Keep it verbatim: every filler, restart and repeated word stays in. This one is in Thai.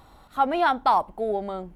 เขาไม่ยอมตอบกูมึง